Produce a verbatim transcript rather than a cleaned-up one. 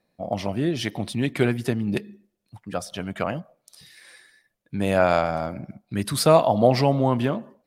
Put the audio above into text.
en janvier, j'ai continué que la vitamine D. Donc, c'est déjà mieux que rien. Mais, euh, mais tout ça en mangeant moins bien,